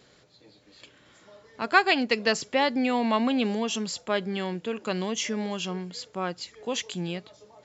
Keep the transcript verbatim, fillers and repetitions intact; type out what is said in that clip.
а как они тогда спят днем а мы не можем спать днем только ночью можем спать кошки нет